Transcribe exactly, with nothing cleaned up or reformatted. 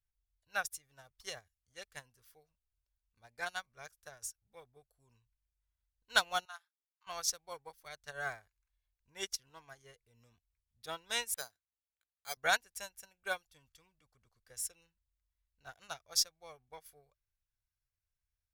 na Steven Appiah ye kandefo Magana Black Stars ball boku na mwana na o se ball bofo atara nature no maye enum John Mensah abrant tenten gram tuntum dukuduku kesen na na o se ball bofo